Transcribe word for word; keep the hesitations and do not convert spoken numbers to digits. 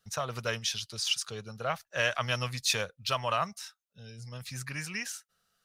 ale wydaje mi się, że to jest wszystko jeden draft, a mianowicie Ja Morant z Memphis Grizzlies,